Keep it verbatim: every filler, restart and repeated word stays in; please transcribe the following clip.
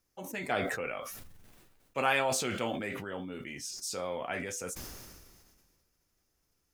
don't think I could have. But I also don't make real movies, so I guess that's...